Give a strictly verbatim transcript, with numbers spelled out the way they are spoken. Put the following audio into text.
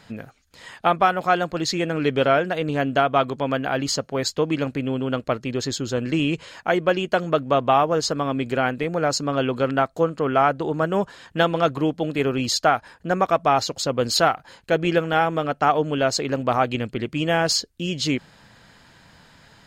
Ang panukalang polisiya ng liberal na inihanda bago pa man naalis sa pwesto bilang pinuno ng partido si Susan Lee ay balitang magbabawal sa mga migrante mula sa mga lugar na kontrolado umano ng mga grupong terorista na makapasok sa bansa, kabilang na ang mga tao mula sa ilang bahagi ng Pilipinas, Egypt,